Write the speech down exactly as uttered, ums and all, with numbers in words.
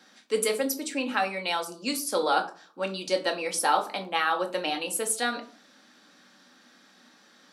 The difference between how your nails used to look when you did them yourself and now with the Mani system